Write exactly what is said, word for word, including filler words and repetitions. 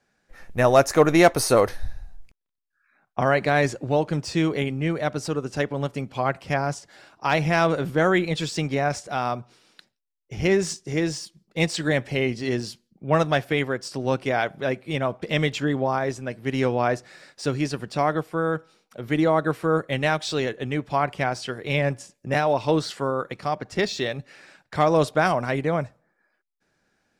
Now let's go to the episode. All right, guys, welcome to a new episode of the Type one Lifting Podcast. I have a very interesting guest. Um, his his Instagram page is one of my favorites to look at, like, you know, imagery wise and like video wise. So he's a photographer, a videographer, and actually a, a new podcaster, and now a host for a competition. Carlos Bowen, how you doing?